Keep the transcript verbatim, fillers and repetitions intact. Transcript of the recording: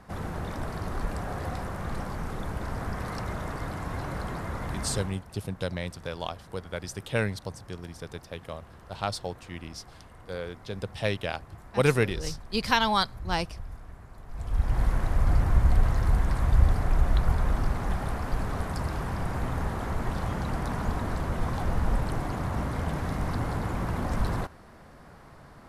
in so many different domains of their life, whether that is the caring responsibilities that they take on, the household duties, the gender pay gap, whatever Absolutely. It is. You kind of want like